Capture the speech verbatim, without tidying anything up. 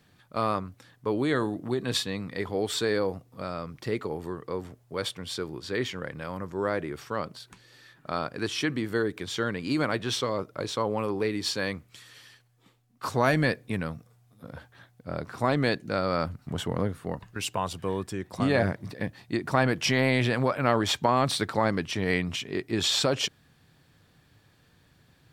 Um, but we are witnessing a wholesale um, takeover of Western civilization right now on a variety of fronts. Uh, this should be very concerning. Even I just saw I saw one of the ladies saying, climate, you know, uh, uh, climate. Uh, what's what we're looking for? Responsibility. Climate. Yeah, climate change, and what and our response to climate change is such